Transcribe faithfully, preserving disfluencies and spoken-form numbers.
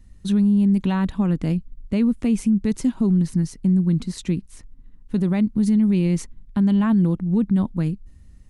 ringing in the glad holiday, they were facing bitter homelessness in the winter streets, for the rent was in arrears and the landlord would not wait.